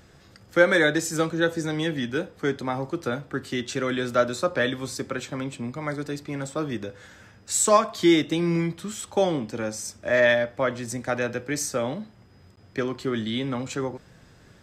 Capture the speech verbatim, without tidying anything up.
Foi a melhor decisão que eu já fiz na minha vida, foi eu tomar Rocutan, porque tira a oleosidade da sua pele e você praticamente nunca mais vai ter espinha na sua vida. Só que tem muitos contras. É, pode desencadear depressão, pelo que eu li, não chegou...